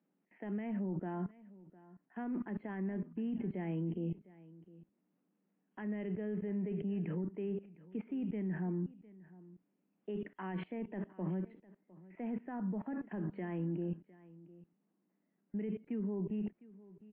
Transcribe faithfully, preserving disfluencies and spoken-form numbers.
समय होगा हम अचानक बीत जाएंगे। अनर्गल जिंदगी ढोते किसी दिन हम एक आशय तक पहुंच सहसा बहुत थक जाएंगे। मृत्यु होगी